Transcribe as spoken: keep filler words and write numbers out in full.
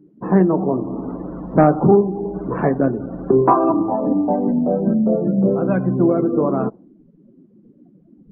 waxay noqon saakuun maxay dhali adaa ka jawaabi doonaa